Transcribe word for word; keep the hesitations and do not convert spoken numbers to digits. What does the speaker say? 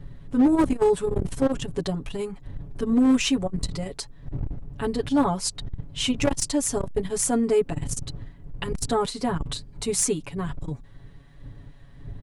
The more the old woman thought of the dumpling, the more she wanted it, and at last she dressed herself in her Sunday best and started out to seek an apple.